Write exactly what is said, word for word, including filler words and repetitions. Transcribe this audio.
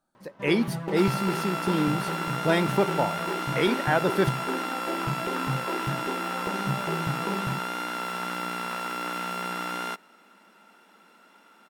Eight A C C teams playing football. Eight out of the fifteen.